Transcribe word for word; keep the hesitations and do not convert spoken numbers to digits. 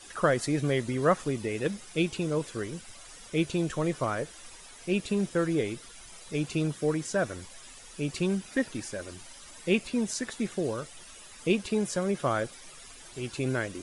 crises may be roughly dated eighteen oh three, eighteen twenty-five, eighteen thirty-eight, eighteen forty-seven, eighteen fifty-seven, eighteen sixty-four, eighteen seventy-five, eighteen ninety.